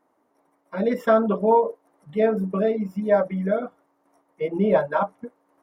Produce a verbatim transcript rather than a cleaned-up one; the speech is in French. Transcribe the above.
Alessandro Ghezbrezia-Biller est né à Naples.